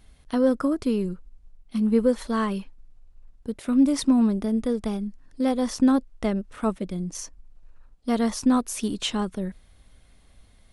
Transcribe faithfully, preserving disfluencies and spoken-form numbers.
I will go to you, and we will fly. But from this moment until then, let us not tempt Providence. Let us not see each other.